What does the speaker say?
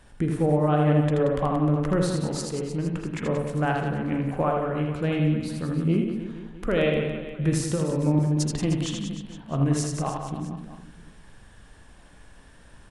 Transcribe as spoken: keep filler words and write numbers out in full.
Before I enter upon the personal statement which your flattering inquiry claims from me, pray bestow a moment's attention on this document.